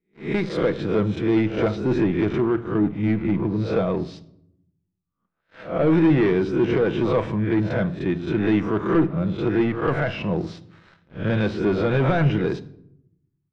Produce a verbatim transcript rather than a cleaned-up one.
He expected them to be just as eager to recruit new people themselves. Over the years, the Church has often been tempted to leave recruitment to the professionals, ministers and evangelists.